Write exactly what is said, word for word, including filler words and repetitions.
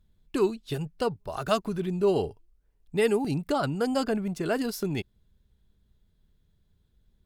జుట్టు ఎంత బాగా కుదిరిందో, నేను ఇంకా అందంగా కనిపించేలా చేస్తుంది.